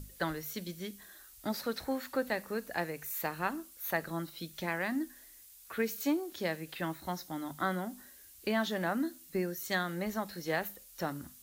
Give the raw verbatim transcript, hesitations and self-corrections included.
dans le C B D, on se retrouve côte à côte avec Sarah, sa grande fille Karen, Christine, qui a vécu en France pendant un an, et un jeune homme, béotien mais enthousiaste, Tom.